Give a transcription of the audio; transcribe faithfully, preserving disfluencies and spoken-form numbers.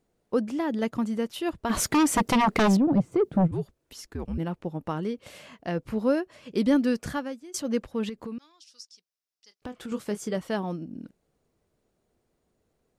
au-delà de la candidature, parce que c'était l'occasion, et c'est toujours, puisqu'on est là pour en parler, euh, pour eux, eh bien de travailler sur des projets communs, chose qui n'est peut-être pas toujours facile à faire en...